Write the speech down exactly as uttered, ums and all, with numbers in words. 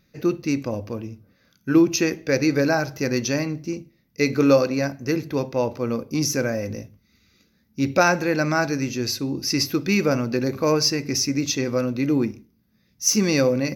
tutti i popoli, luce per rivelarti alle genti e gloria del tuo popolo Israele. Il padre e la madre di Gesù si stupivano delle cose che si dicevano di lui. Simeone